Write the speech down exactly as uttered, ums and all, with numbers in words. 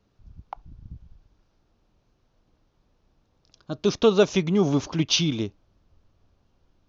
а ты что за фигню вы включили